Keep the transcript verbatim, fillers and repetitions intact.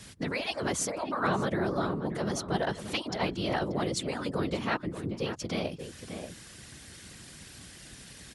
The reading of a single barometer alone will give us but a faint idea of what is really going to happen from day to day.